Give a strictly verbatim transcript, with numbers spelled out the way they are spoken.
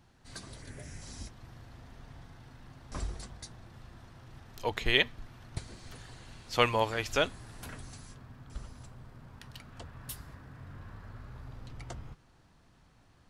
Okay. Soll mir auch recht sein.